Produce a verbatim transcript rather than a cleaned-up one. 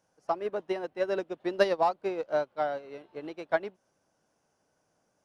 சமீபத்திய அந்த தேர்தலுக்கு பிந்தைய வாக்கு எண்ணிக்கை கணி